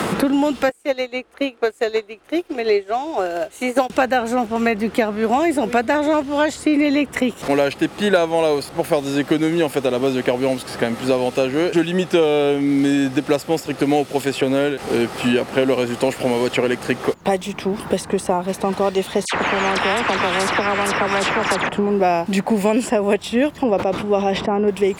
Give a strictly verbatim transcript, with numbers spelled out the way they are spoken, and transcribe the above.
Tout le monde passait à l'électrique, passait à l'électrique, mais les gens, euh, s'ils n'ont pas d'argent pour mettre du carburant, ils n'ont pas d'argent pour acheter une électrique. On l'a acheté pile avant là aussi pour faire des économies en fait à la base de carburant parce que c'est quand même plus avantageux. Je limite euh, mes déplacements strictement aux professionnels et puis après le reste du temps je prends ma voiture électrique quoi. Pas du tout parce que ça reste encore des frais supplémentaires quand on reste pour avoir sa voiture parce que tout le monde va du coup vendre sa voiture, on va pas pouvoir acheter un autre véhicule